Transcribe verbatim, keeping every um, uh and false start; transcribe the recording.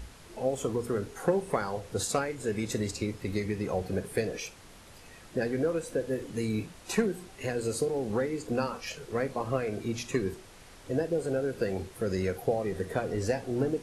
also go through and profile the sides of each of these teeth to give you the ultimate finish. Now you'll notice that the, the tooth has this little raised notch right behind each tooth, and that does another thing for the quality of the cut, is that limits